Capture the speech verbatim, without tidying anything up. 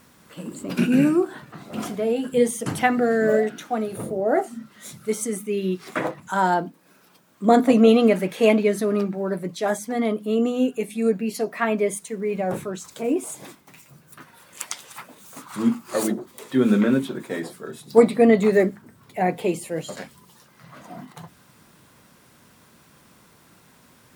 Okay, thank you. Today is September twenty-fourth. This is the uh, monthly meeting of the Candia Zoning Board of Adjustment. And Amy, if you would be so kind as to read our first case. Are we doing the minutes of the case first? We're going to do the uh, case first. Okay.